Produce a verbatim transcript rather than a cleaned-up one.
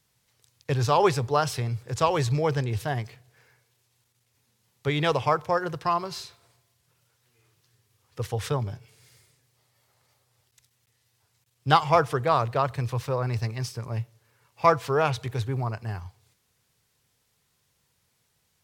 It is always a blessing. It's always more than you think. But you know the hard part of the promise? The fulfillment. Not hard for God. God can fulfill anything instantly. Hard for us because we want it now.